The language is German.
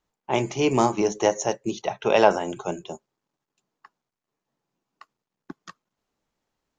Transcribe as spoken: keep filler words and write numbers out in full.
Ein Thema, wie es derzeit nicht aktueller sein könnte.